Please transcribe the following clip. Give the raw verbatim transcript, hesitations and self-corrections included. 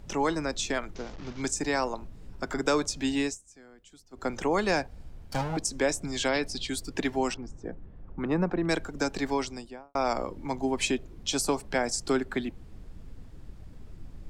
контроля над чем-то, над материалом. А когда у тебя есть чувство контроля, то у тебя снижается чувство тревожности. Мне, например, когда тревожно, я могу вообще часов пять только лепить.